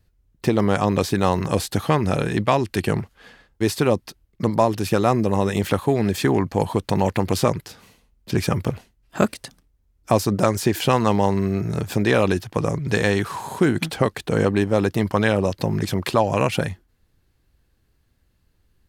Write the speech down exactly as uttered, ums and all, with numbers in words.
till och med andra sidan Östersjön här i Baltikum. Visste du att de baltiska länderna hade inflation i fjol på sjutton till arton procent till exempel? Högt. Alltså den siffran, när man funderar lite på den, det är ju sjukt högt och jag blir väldigt imponerad att de liksom klarar sig.